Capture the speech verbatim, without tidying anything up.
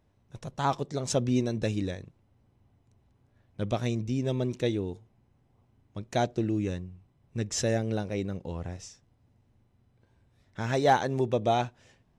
natatakot lang sabihin ang dahilan na baka hindi naman kayo magkatuluyan, nagsayang lang kayo ng oras. Hahayaan mo ba ba